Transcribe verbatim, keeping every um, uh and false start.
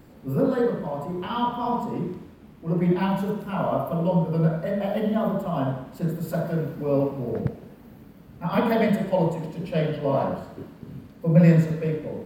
The Labour Party, our party, will have been out of power for longer than at any other time since the Second World War. Now, I came into politics to change lives for millions of people.